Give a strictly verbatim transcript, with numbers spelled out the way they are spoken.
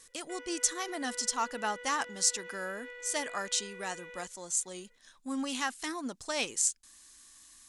"It will be time enough to talk about that, Mister Gurr," said Archie rather breathlessly, "when we have found the place."